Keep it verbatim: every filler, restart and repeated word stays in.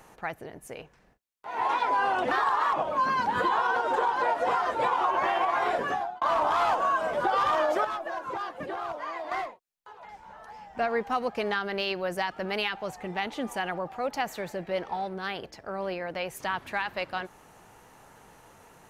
presidency. The Republican nominee was at the Minneapolis Convention Center, where protesters have been all night. Earlier, they stopped traffic on